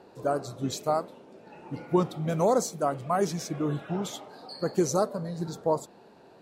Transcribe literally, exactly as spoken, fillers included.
cidades do estado, e quanto menor a cidade, mais recebeu recurso, para que exatamente eles possam